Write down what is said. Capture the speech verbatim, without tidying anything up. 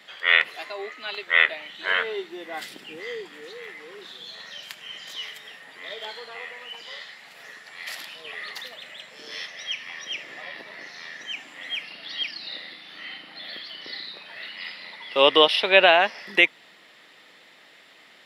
কাকা উক নালে বিটা এই যে রাখছে এই যে এই ডাকো ডাকো ডাকো তো দর্শকেরা দেখ